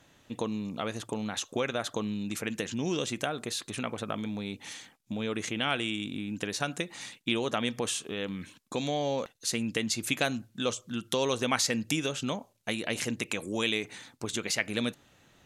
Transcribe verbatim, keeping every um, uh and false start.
con, a veces con unas cuerdas, con diferentes nudos y tal, que es, que es una cosa también muy, muy original y interesante. Y luego también, pues, eh, cómo se intensifican los, todos los demás sentidos, ¿no? Hay, hay gente que huele, pues yo que sé, a kilómetros